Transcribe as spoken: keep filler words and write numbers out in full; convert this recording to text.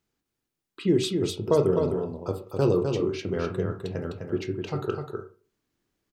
Pierce was the brother-in-law of fellow Jewish American tenor Richard Tucker.